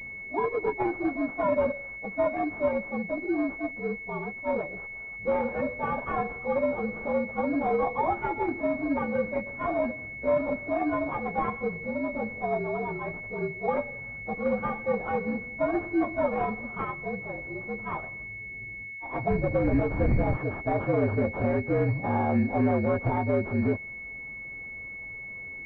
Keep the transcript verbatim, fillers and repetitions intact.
One of the things we started, the program series from twenty fifteen Star Players, where we start out scoring on Seoul Town level, all other season numbers are covered during the ceremony on the back of June against Illinois on March twenty-fourth, but we have to are the first in the program to have their jerseys and talent. I think the thing that makes this match special is their character, um, and their work habits and just